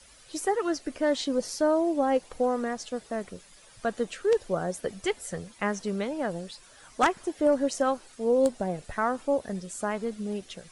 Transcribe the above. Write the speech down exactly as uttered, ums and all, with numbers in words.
She said it was because she was so like poor Master Frederick, but the truth was that Dixon, as do many others, liked to feel herself ruled by a powerful and decided nature.